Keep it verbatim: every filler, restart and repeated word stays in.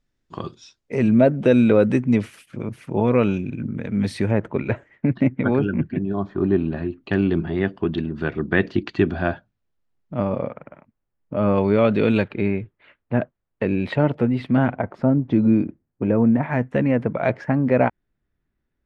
خالص. المادة اللي ودتني في في ورا المسيوهات كلها. فاكر لما كان يقف يقول اللي هيتكلم هياخد الفيربات يكتبها. اه اه، ويقعد يقول لك ايه؟ لا، الشرطة دي اسمها اكسنت جو، ولو الناحية التانية تبقى اكسنجرا.